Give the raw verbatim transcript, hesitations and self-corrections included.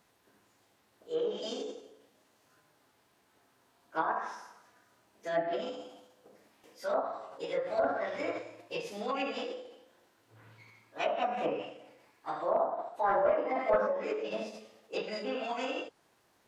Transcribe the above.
eighteen cos thirteen. So இது force வந்து it's moving in right hand side. அப்போ for vertical force வந்து it will be moving